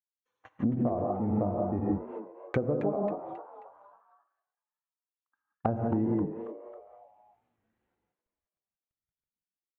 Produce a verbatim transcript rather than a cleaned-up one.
Infatti, infatti. Cosa qua? Ah sì.